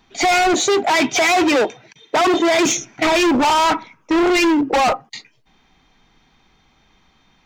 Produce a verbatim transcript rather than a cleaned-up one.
Tell should I tell you? Don't play stay while doing work.